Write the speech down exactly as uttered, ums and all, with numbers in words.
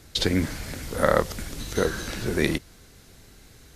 Uh, the